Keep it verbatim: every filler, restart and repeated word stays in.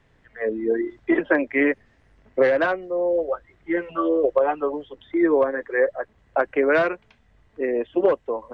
y medio y piensan que regalando o asistiendo o pagando algún subsidio van a, a, a quebrar eh, su voto.